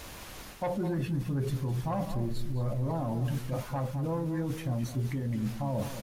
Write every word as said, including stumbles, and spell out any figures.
Opposition political parties were allowed but had no real chance of gaining power.